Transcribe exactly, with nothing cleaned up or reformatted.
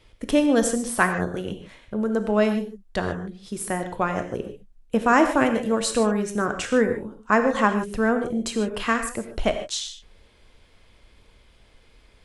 The king listened silently, and when the boy had done, he said quietly, "If I find that your story is not true, I will have you thrown into a cask of pitch.